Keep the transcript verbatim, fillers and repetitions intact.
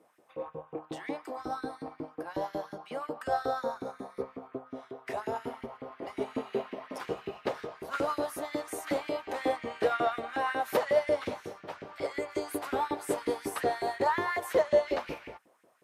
Drink one, grab your gun, cut me deep, losing sleep under my face, in these promises that I take.